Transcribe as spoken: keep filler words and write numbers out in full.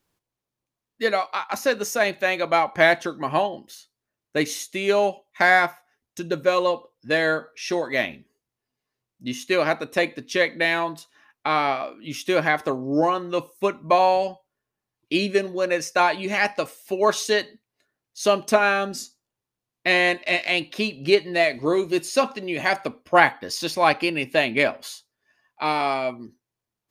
you know, I, I said the same thing about Patrick Mahomes. They still have to develop their short game. You still have to take the check downs. Uh, you still have to run the football. Even when it's not, you have to force it sometimes and, and, and keep getting that groove. It's something you have to practice, just like anything else. Um,